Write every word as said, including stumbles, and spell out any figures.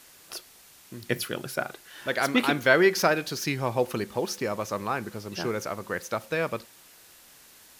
mm-hmm. it's really sad. Like I'm, Speaking- I'm very excited to see her hopefully post the others online because I'm yeah. sure there's other great stuff there. But